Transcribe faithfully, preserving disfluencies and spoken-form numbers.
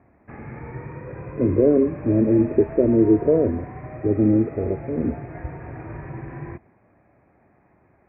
and then went into semi-retirement, living in California.